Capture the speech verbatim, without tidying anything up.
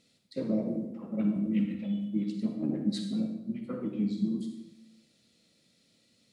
coba apa namanya di dalam sekolah mereka bikin